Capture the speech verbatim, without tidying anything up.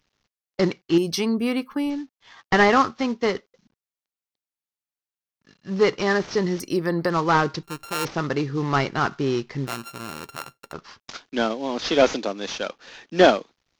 an aging beauty queen, and I don't think that that Aniston has even been allowed to portray somebody who might not be conventionally attractive. No, well, she doesn't on this show. No,